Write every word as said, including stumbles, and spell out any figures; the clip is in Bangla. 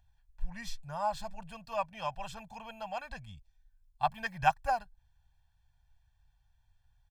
পুলিশ না আসা পর্যন্ত আপনি অপারেশন করবেন না মানেটা কি? আপনি নাকি ডাক্তার?